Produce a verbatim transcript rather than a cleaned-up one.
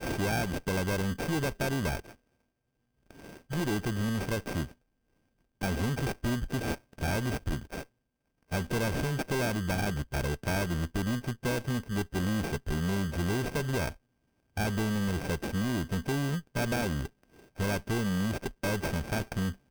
financiado pela garantia da paridade. Direito administrativo. Agentes públicos, cargos públicos. Alteração de titularidade para o cargo de perito técnico de polícia por meio de lei estadual. A D número sete mil e oitenta e um, da Bahia. Relator ministro Edson Fachin.